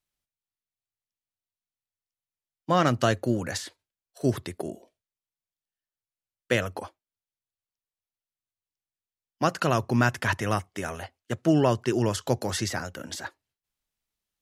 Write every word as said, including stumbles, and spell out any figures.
Maanantai kuudes huhtikuu. Pelko. Matkalaukku mätkähti lattialle ja pullautti ulos koko sisältönsä.